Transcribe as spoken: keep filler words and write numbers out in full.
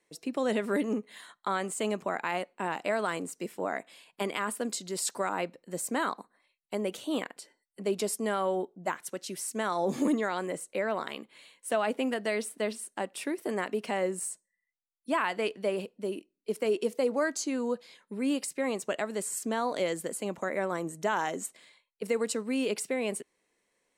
There's people that have ridden on Singapore uh, Airlines before and asked them to describe the smell, and they can't. They just know that's what you smell when you're on this airline. So I think that there's there's a truth in that because, yeah, they they they if they if they were to re-experience whatever the smell is that Singapore Airlines does, if they were to re-experience